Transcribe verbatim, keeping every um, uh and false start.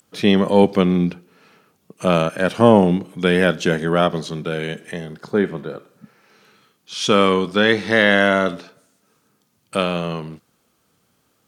team opened uh, at home. They had Jackie Robinson Day, and Cleveland did. So they had um,